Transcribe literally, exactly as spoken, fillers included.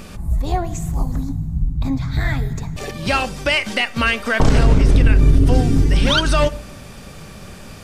Very slowly and hide. Y'all bet that Minecraft hell is gonna fool the heroes over.